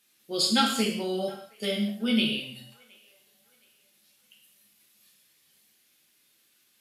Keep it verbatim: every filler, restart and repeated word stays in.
was nothing more than whinnying.